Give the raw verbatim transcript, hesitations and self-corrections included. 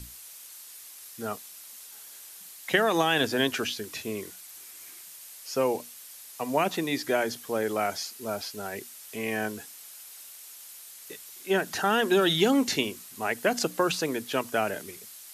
Now, Carolina is an interesting team. So I'm watching these guys play last last night, and you know, time they're a young team, Mike. That's the first thing that jumped out at me.